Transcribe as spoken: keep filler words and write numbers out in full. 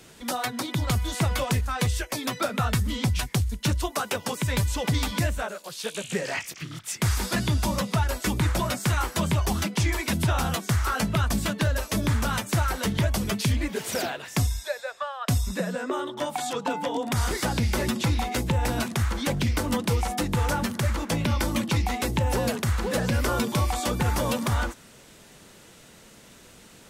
من میدونم دوستم داری همیشه اینو به من میگی که تو بعد حسین توهی یه ذره عاشق برد پیتی بدون برو بر توهی پر سرباز آخه کی میگه ترس البته دل اون منطله یه دونه کلید ترس دل من دل من قفل شده و منطله یکی ایده یکی اونو دوستی دارم بگو بینم اونو کی دیده دل من قفل شده و من